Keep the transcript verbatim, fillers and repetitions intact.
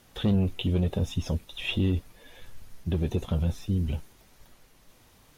Thryn, qui venait ainsi sanctifier, devait être invincible.